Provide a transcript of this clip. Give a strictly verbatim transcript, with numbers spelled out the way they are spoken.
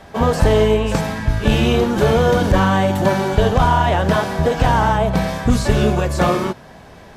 Almost eight in the night, wondered why I'm not the guy whose silhouette's on